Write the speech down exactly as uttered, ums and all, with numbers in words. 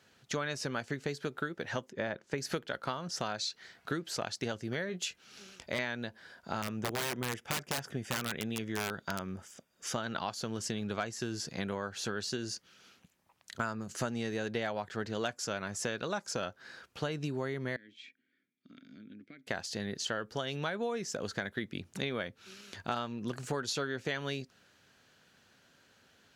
Join us in my free Facebook group at health at facebook.com slash group slash The Healthy Marriage. And um, the Warrior Marriage Podcast can be found on any of your um, f- fun, awesome listening devices and or services. Um, funny, the other day I walked over to Alexa and I said, Alexa, play the Warrior Marriage uh, podcast. And it started playing my voice. That was kind of creepy. Anyway, um, looking forward to serve your family.